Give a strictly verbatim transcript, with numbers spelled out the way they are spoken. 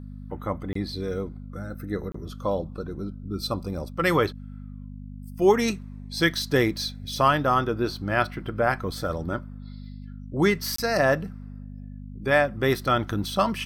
companies. Uh, I forget what it was called, but it was, it was something else. But anyways, forty-six states signed on to this master tobacco settlement, which said that based on consumption,